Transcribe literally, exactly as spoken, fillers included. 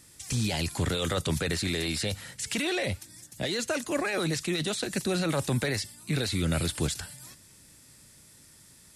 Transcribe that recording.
tía el correo del Ratón Pérez y le dice, escríbele, ahí está el correo, y le escribe, yo sé que tú eres el Ratón Pérez, y recibe una respuesta.